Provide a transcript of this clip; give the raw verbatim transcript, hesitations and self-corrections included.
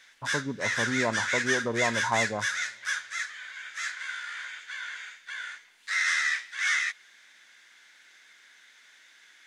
محتاج يبقى سريع، محتاج يقدر يعمل حاجة.